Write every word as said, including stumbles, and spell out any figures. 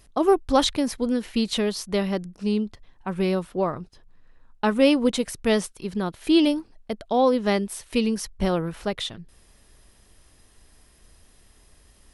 Over Plushkin's wooden features there had gleamed a ray of warmth, a ray which expressed, if not feeling, at all events, feeling's pale reflection.